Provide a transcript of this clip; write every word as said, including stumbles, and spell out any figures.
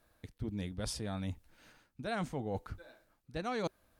tudnék beszélni, de nem fogok. De nagyon